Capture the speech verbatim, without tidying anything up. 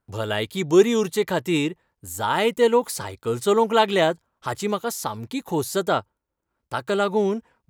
भलायकी बरी उरचेखातीर जायते लोक सायकल चलोवंक लागल्यात हाची म्हाका सामकी खोस जाता. ताका लागून